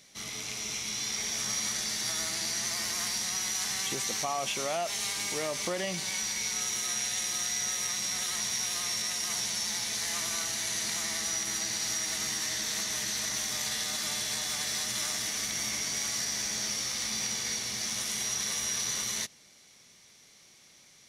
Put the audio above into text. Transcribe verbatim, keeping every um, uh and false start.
Just to polish her up real pretty.